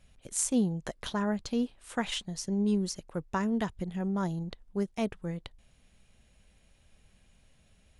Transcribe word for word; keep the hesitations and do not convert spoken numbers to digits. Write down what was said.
It seemed that clarity, freshness, and music were bound up in her mind with Edward.